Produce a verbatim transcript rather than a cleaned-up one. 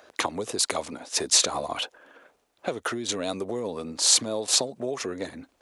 "Come with us, governor," said Starlight. "Have a cruise around the world and smell salt water again."